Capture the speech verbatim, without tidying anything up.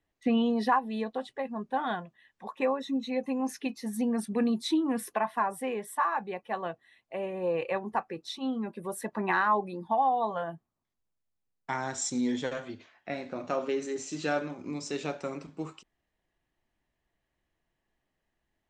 Sim, já vi. Eu tô te perguntando, porque hoje em dia tem uns kitzinhos bonitinhos para fazer, sabe? Aquela é, é um tapetinho que você põe algo, e enrola. Ah, sim, eu já vi. É, então talvez esse já não, não seja tanto porque